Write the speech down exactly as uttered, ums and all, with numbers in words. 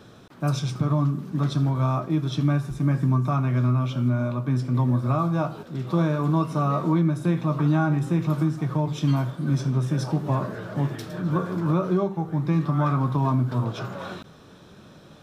Jaz se šperon da ćemo ga idući mjesec imati Montanega na našem Labinskom domu zdravlja i to je unoca u ime svih Labinjani, svih labinskih općina, mislim da svi skupa jako kontentno moramo to vam i poručiti.